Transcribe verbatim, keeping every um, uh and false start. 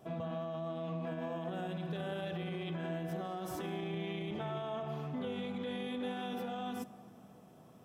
Báheň, který nezhasíná, nikdy nezhasíná.